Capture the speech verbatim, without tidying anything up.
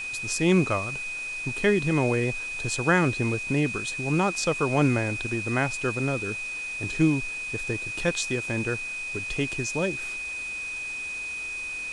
was the same God who carried him away to surround him with neighbors who will not suffer one man to be the master of another, and who, if they could catch the offender, would take his life.